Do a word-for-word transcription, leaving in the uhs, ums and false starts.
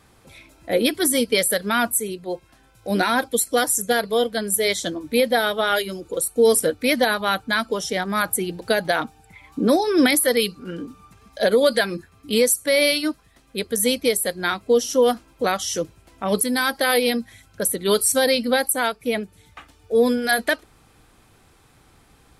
iepazīties ar mācību un ārpus klases darbu organizēšanu un piedāvājumu, ko skolas var piedāvāt nākošajā mācību gadā. Nu, un mēs arī rodam iespēju iepazīties ar nākošo klašu audzinātājiem, kas ir ļoti svarīgi vecākiem. Un tāpēc